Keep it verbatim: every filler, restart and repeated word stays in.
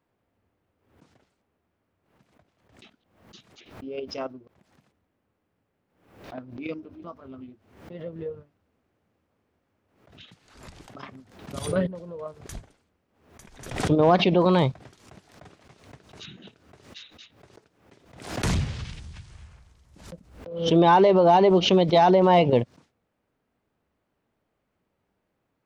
यही चालू अब बीएमडब्ल्यू वापरायला लागली बीएमडब्ल्यू बाहेर नको नको तुम्ही वाची दोघं नाही तुम्ही आले बघ आले बघ तुम्ही ते आले माझ्याकडे